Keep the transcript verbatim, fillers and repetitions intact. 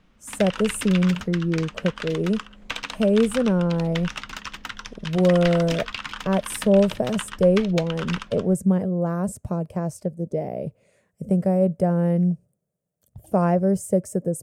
set the scene for you quickly. Hayes and I were at Soulfest day one. It was my last podcast of the day. I think I had done five or six at this